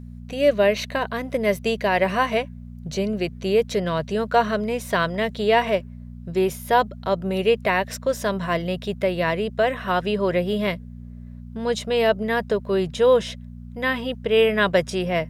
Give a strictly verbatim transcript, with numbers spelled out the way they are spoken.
वित्तीय वर्ष का अंत नज़दीक आ रहा है, जिन वित्तीय चुनौतियों का हमने सामना किया है, वे सब अब मेरे टैक्स को संभालने की तैयारी पर हावी हो रही हैं। मुझ में अब न तो कोई जोश न ही प्रेरणा बची है।